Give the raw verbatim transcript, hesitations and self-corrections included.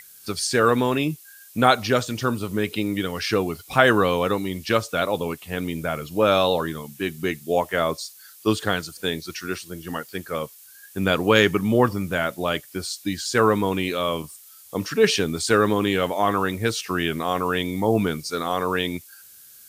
of ceremony, not just in terms of making, you know, a show with pyro. I don't mean just that, although it can mean that as well, or, you know, big, big walkouts, those kinds of things, the traditional things you might think of in that way. But more than that, like this, the ceremony of um, tradition, the ceremony of honoring history and honoring moments and honoring